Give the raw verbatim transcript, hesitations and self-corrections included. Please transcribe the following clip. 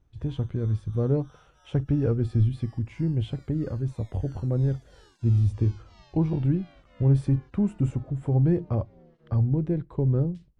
Chaque pays avait ses valeurs, chaque pays avait ses us et coutumes, et chaque pays avait sa propre manière d'exister. Aujourd'hui, on essaie tous de se conformer à un modèle commun